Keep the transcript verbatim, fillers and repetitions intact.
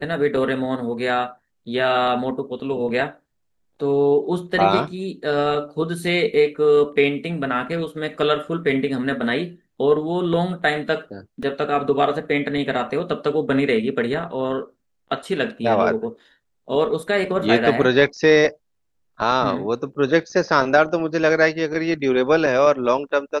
है ना, भाई डोरेमोन हो गया या मोटू पतलू हो गया, तो उस तरीके हाँ। की अ, खुद से एक पेंटिंग बना के उसमें कलरफुल पेंटिंग हमने बनाई। और वो लॉन्ग टाइम तक, क्या जब तक आप दोबारा से पेंट नहीं कराते हो तब तक वो बनी रहेगी बढ़िया, और अच्छी लगती है क्या लोगों बात है। को। और उसका एक और ये फायदा तो है। प्रोजेक्ट से, हाँ हम्म। वो तो प्रोजेक्ट से शानदार, तो मुझे लग रहा है कि अगर ये ड्यूरेबल है और लॉन्ग टर्म तक